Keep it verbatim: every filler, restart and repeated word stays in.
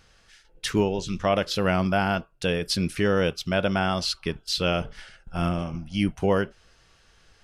tools and products around that. Uh, it's Infura, it's MetaMask, it's uh, um, Uport.